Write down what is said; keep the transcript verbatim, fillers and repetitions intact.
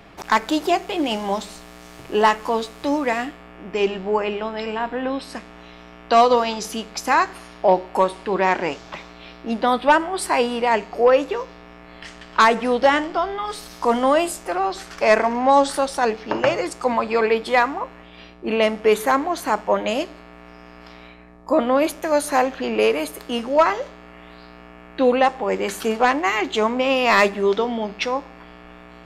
Aquí ya tenemos la costura del vuelo de la blusa, todo en zigzag o costura recta. Y nos vamos a ir al cuello ayudándonos con nuestros hermosos alfileres, como yo les llamo, y le empezamos a poner con nuestros alfileres. Igual tú la puedes hilvanar, yo me ayudo mucho